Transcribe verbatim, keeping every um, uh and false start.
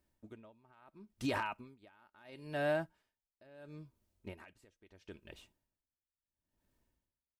genommen haben. Die haben ja eine, ähm, nee, ein halbes Jahr später stimmt nicht.